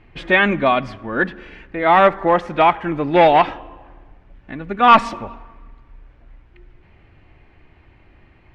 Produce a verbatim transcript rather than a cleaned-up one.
understand God's Word, they are, of course, the doctrine of the law and of the gospel.